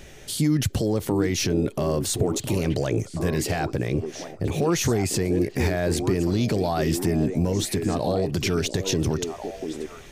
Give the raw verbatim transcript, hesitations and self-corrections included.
huge proliferation of sports gambling that is happening, and horse racing has been legalized in most, if not all, of the jurisdictions we're talking.